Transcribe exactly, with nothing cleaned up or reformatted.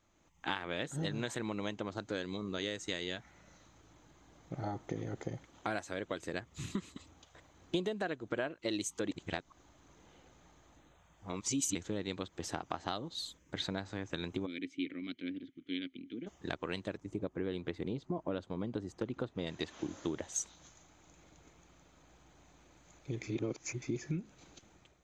Ah, ¿ves? Ah. No es el monumento más alto del mundo, ya decía ya. Ah, ok, ok. Ahora, saber cuál será. Intenta recuperar el historial. Um, sí, sí, la historia de tiempos pesa pasados, personajes de la antigua Grecia y Roma a través de la escultura y la pintura, la corriente artística previa al impresionismo o los momentos históricos mediante esculturas. ¿El Lord Citizen?